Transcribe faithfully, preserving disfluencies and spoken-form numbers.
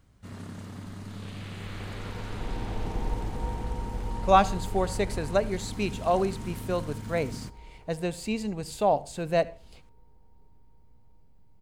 Colossians four six says, let your speech always be filled with grace, as though seasoned with salt, so that